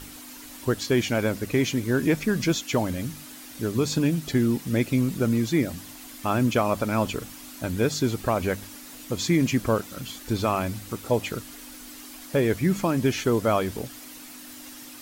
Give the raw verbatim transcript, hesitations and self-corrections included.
Quick station identification here. If you're just joining, you're listening to Making the Museum. I'm Jonathan Alger, and this is a project of C and G Partners, Design for Culture. Hey, if you find this show valuable,